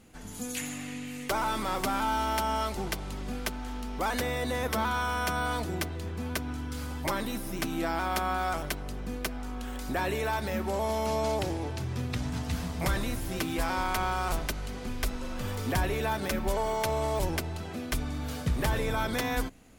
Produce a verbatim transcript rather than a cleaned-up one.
Bama vangu, vanene vangu, mwandisia ndalila mebo, mwandisia ndalila mebo, ndalila mebo.